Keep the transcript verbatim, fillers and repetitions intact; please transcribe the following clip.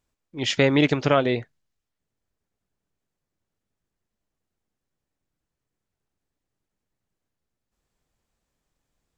مش فاهم، مين اللي كان بيتفرج عليه؟